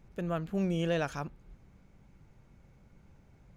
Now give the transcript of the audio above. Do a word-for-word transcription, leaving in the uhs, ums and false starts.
เป็นวันพรุ่งนี้เลยล่ะครับ